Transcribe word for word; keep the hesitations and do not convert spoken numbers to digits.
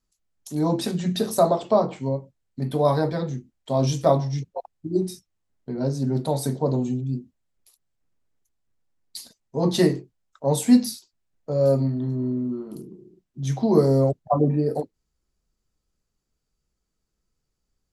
Et au pire du pire, ça marche pas, tu vois. Mais tu n'auras rien perdu. Tu auras juste perdu du temps, limite. Mais vas-y, le temps, c'est quoi dans une vie? Ok. Ensuite, euh, du coup, euh, on parlait des- on-